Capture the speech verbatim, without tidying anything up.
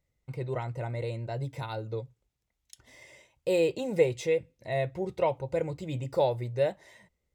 anche durante la merenda di caldo. E invece, eh, purtroppo per motivi di Covid,